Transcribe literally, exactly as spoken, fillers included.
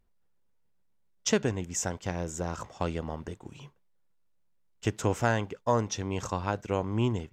چه بنویسم که از زخم‌هایمان بگوییم؟ که تفنگ آنچه می‌خواهد را می‌نویسد.